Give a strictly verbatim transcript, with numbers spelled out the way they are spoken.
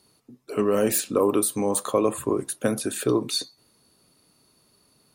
The Reichs' loudest, most colorful, expensive films.